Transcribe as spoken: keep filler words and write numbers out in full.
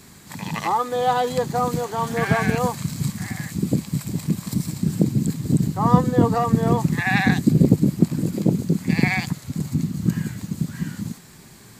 Kalmıyor, kalmıyor, kalmıyor, kalmıyor. Kalmıyor, kalmıyor.